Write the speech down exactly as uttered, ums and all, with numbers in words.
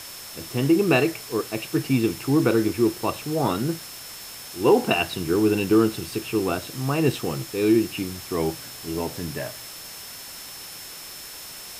Attending a medic or expertise of two or better gives you a plus one. Low passenger with an endurance of six or less, minus one. Failure to achieve the throw results in death.